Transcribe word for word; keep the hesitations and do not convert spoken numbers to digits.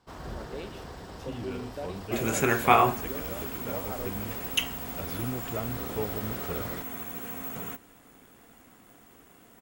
To the center file.